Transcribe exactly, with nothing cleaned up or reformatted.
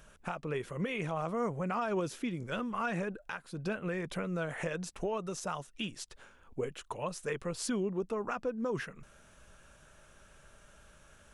Happily for me, however, when I was feeding them, I had accidentally turned their heads toward the southeast, which course they pursued with a rapid motion.